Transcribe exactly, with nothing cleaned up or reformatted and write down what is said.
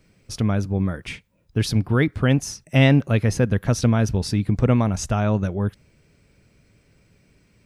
customizable merch. There's some great prints, and like I said, they're customizable, so you can put them on a style that works